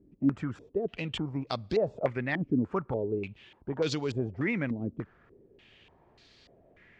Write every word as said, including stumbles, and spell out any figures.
and to step into the abyss of the National Football League because it was his dream in life to